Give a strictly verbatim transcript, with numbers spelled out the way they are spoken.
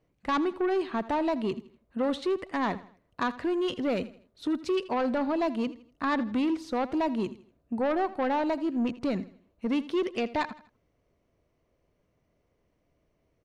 ᱠᱟᱹᱢᱤ ᱠᱩᱲᱟᱹᱭ ᱦᱟᱛᱟᱣ ᱞᱟᱹᱜᱤᱫ ᱨᱚᱥᱤᱫ ᱟᱨ ᱟᱠᱷᱨᱤᱧᱤᱡ ᱨᱮ ᱥᱩᱪᱤ ᱚᱞ ᱫᱚᱦᱚ ᱞᱟᱹᱜᱤᱫ ᱟᱨ ᱵᱤᱞ ᱥᱚᱛ ᱞᱟᱹᱜᱤᱫ ᱜᱚᱲᱚ ᱠᱚᱨᱟᱣ ᱞᱟᱹᱜᱤᱫ ᱢᱤᱫᱴᱮᱱ ᱨᱤᱠᱤᱲ ᱮᱴᱟᱜ